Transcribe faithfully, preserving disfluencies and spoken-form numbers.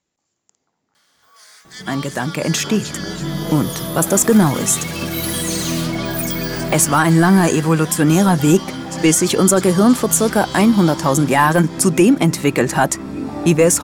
Ein Gedanke entsteht. Und was das genau ist. Es war ein langer evolutionärer Weg, bis sich unser Gehirn vor circa hunderttausend Jahren zu dem entwickelt hat, wie wir es